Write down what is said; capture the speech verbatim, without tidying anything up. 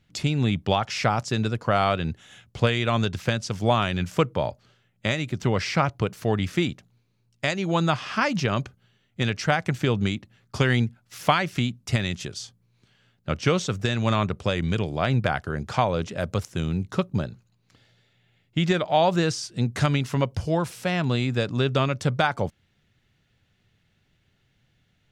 routinely blocked shots into the crowd and played on the defensive line in football. And he could throw a shot put forty feet. And he won the high jump in a track and field meet, clearing five feet, ten inches. Now, Joseph then went on to play middle linebacker in college at Bethune-Cookman. He did all this in coming from a poor family that lived on a tobacco